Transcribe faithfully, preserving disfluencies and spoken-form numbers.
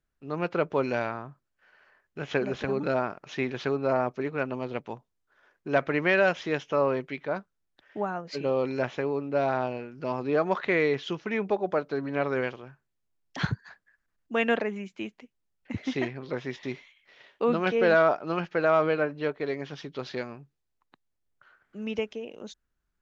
No me atrapó la, la, se- la ¿La trama? segunda, sí, la segunda película no me atrapó. La primera sí ha estado épica, Wow, sí. pero la segunda no. Digamos que sufrí un poco para terminar de verla. Bueno, resististe. Sí, resistí. No me Ok, esperaba, no me esperaba ver al Joker en esa situación. mire que,